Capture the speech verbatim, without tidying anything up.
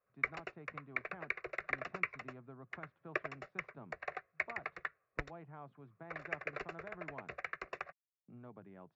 did not take into account the intensity of the request filtering system. But the White House was banged up in front of everyone. Nobody else